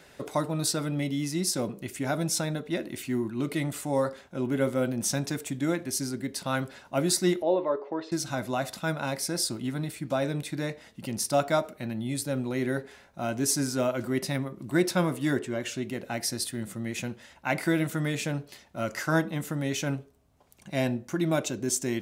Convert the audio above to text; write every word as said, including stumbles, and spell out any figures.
Part one oh seven made easy. So if you haven't signed up yet, if you're looking for a little bit of an incentive to do it, this is a good time. Obviously, all of our courses have lifetime access. So even if you buy them today, you can stock up and then use them later. Uh, this is a great time, great time of year to actually get access to information, accurate information, uh, current information. And pretty much at this stage,